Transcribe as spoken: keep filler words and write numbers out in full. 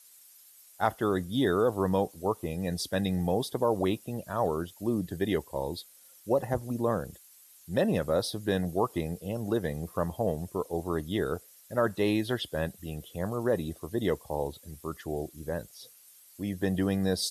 After a year of remote working and spending most of our waking hours glued to video calls, what have we learned? Many of us have been working and living from home for over a year, and our days are spent being camera ready for video calls and virtual events. We've been doing this